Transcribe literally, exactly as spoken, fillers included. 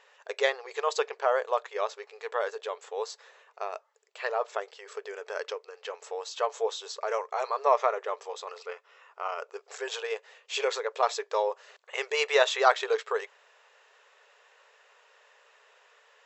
Again, we can also compare it, lucky us, we can compare it to Jump Force. Uh, Caleb, thank you for doing a better job than Jump Force. Jump Force just, I don't, I'm, I'm not a fan of Jump Force, honestly. Uh, the, visually, she looks like a plastic doll. In B B S, she actually looks pretty.